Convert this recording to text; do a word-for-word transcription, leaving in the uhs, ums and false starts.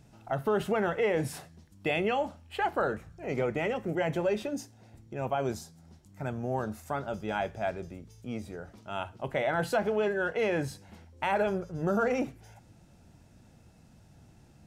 Our first winner is Daniel Shepard. There you go, Daniel, congratulations. You know, if I was kind of more in front of the iPad, it'd be easier. Uh, okay, and our second winner is Adam Murray.